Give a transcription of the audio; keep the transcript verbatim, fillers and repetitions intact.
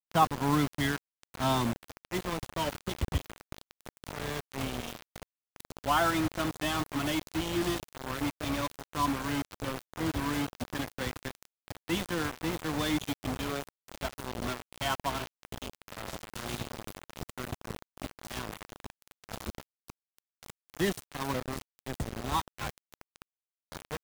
top of a roof here. Um, these are what's called picket, where the wiring comes down from an A C unit or anything else that's on the roof, goes through the roof and penetrates it. These are these are ways you can do it. It's got a little metal cap on it. This, however, is not